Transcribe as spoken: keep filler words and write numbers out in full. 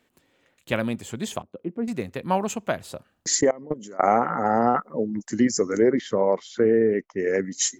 Chiaramente soddisfatto il presidente Mauro Sopersa. Siamo già a un utilizzo delle risorse che è vicino